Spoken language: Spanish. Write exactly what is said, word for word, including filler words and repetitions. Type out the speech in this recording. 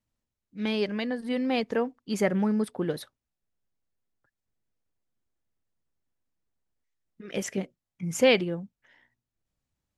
medir menos de un metro y ser muy musculoso. Es que, en serio,